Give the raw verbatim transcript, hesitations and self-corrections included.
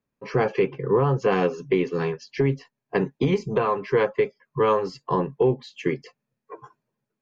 Traffic runs as Baseline Street, and eastbound traffic runs on Oak Street.